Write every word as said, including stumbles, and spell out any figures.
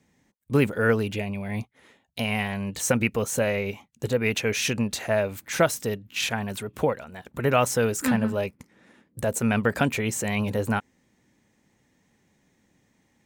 I believe early January. And some people say the W H O shouldn't have trusted China's report on that. But it also is kind mm-hmm. of like that's a member country saying it has not.